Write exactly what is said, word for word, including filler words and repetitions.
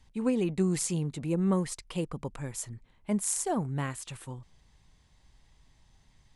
You really do seem to be a most capable person, and so masterful.